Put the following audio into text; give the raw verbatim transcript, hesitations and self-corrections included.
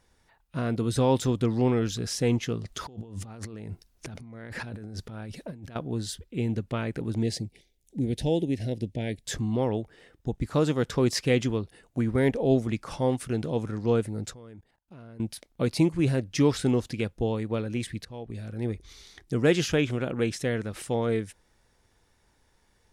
And there was also the Runner's Essential tub of Vaseline that Mark had in his bag, and that was in the bag that was missing. We were told that we'd have the bag tomorrow, but because of our tight schedule, we weren't overly confident of it arriving on time. And I think we had just enough to get by. Well, at least we thought we had anyway. The registration for that race started at five.